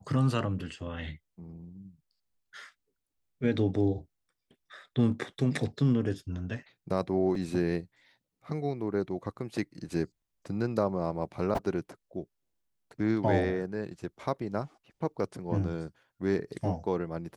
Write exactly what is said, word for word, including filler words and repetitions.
그런 사람들 좋아해. 음, 왜 너 뭐, 넌 보통 어떤 노래 듣는데? 나도 이제 한국 노래도 가끔씩 이제 듣는다면 아마 발라드를 듣고 그 어, 외에는 이제 팝이나 힙합 같은 응, 거는 외국 어. 거를 많이